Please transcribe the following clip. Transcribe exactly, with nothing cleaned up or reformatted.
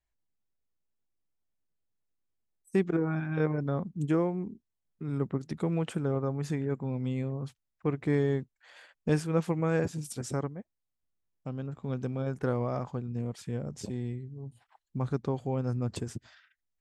Sí, pero eh, bueno, yo lo practico mucho, la verdad, muy seguido con amigos, porque es una forma de desestresarme, al menos con el tema del trabajo, en la universidad, sí, uf, más que todo juego en las noches.